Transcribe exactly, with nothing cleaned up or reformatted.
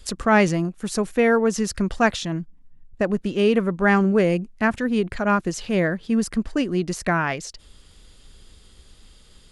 surprising, for so fair was his complexion that with the aid of a brown wig, after he had cut off his hair, he was completely disguised.